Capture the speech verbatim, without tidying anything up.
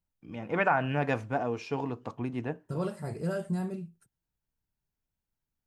يعني ابعد عن النجف بقى والشغل التقليدي ده. طب اقول لك حاجه، ايه رايك نعمل